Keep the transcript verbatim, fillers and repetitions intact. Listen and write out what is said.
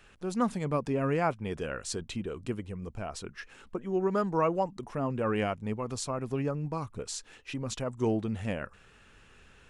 "There's nothing about the Ariadne there," said Tito, giving him the passage. "But you will remember I want the crowned Ariadne by the side of the young Bacchus. She must have golden hair."